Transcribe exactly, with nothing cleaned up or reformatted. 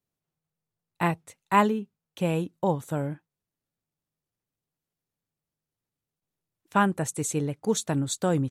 at Ali K. Author. Fantastisille kustannustoimittajille.